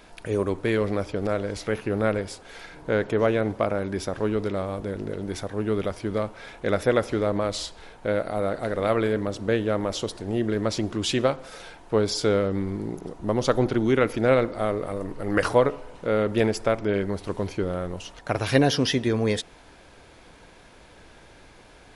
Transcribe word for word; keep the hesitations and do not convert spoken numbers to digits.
europeos, nacionales, regionales, eh, que vayan para el desarrollo de la, del, del desarrollo de la ciudad, el hacer la ciudad más eh, agradable, más bella, más sostenible, más inclusiva, pues eh, vamos a contribuir al final al, al, al mejor eh, bienestar de nuestros conciudadanos. Cartagena es un sitio muy